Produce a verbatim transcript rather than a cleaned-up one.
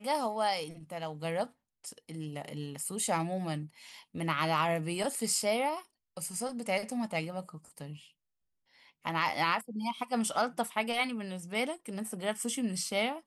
حاجة، هو انت لو جربت ال- السوشي عموما من على العربيات في الشارع، الصوصات بتاعتهم هتعجبك اكتر. انا ع- أنا عارفه ان هي حاجه مش الطف حاجه يعني بالنسبه لك ان انت تجرب سوشي من الشارع،